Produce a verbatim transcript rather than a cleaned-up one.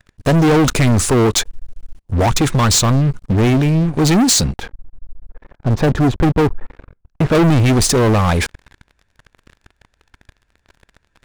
Then the old king thought, what if my son really was innocent? And said to his people, if only he was still alive,